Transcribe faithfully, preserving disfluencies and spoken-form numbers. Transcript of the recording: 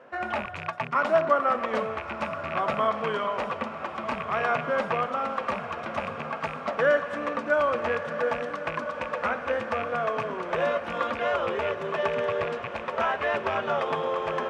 Adébọ́lá mi o, màmá mú yọ, Ayádébọ́lá, Yétúndé o Yétúndé, Adébọ́lá o. Yétúndé o Yétúndé, Adébọ́lá o.